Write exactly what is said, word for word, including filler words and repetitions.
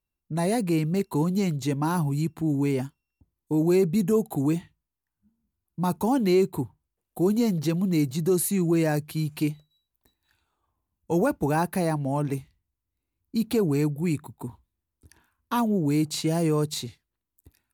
na ya ga-eme ka onye njem ahụ yipụ uwe ya, o wee bido kuwe. Maka ọ na-eku ka onye njem na-ejidosi uwe ya aka ike. O wepụghị aka ya ma ọlị, ike wee gwụ ikuku, anwụ wee chịa ya ọchị.